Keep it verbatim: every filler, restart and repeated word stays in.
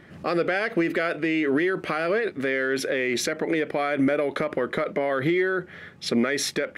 On the back, we've got the rear pilot. There's a separately applied metal coupler cut bar here, some nice step